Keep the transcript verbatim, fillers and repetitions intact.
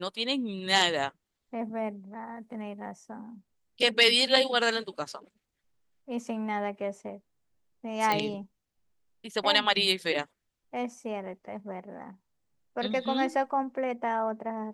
No tienes nada Es verdad, tenéis razón. que pedirla y guardarla en tu casa. Y sin nada que hacer. Sí, Sí. ahí. Y se pone Es, amarilla y fea. es cierto, es verdad. Porque con Ujú. eso completa otras